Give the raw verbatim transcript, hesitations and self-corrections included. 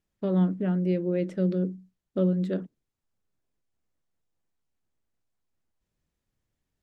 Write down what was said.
falan filan diye bu eti alı, alınca.